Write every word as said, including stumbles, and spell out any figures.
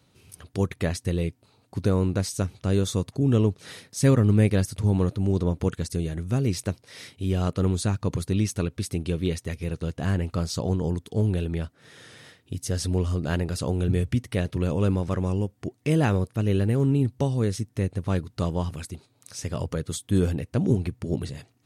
podcast, eli kuten on tässä, tai jos oot kuunnellut, seurannut meikäläistä, oot huomannut, että muutama podcast on jäänyt välistä, ja tuonne mun sähköpostin listalle pistinkin jo viestiä kertoa, että äänen kanssa on ollut ongelmia. Itse asiassa mulla on äänen kanssa ongelmia jo pitkään, tulee olemaan varmaan loppuelämä, mutta välillä ne on niin pahoja sitten, että ne vaikuttaa vahvasti sekä opetustyöhön että muunkin puhumiseen.